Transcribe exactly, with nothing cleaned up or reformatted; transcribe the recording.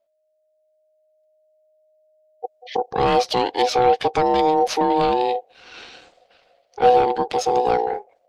Esto, eso es que también influye ahí. Hay algo que se le llama